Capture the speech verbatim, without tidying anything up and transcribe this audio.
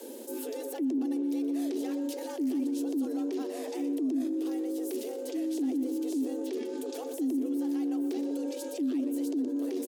Früher sagt man ein Gig, ja Keller reicht schon so locker. Ey du peinliches Kind, schleich dich geschwind. Du kommst als Loser rein, auch wenn du nicht die Einsicht mitbringst.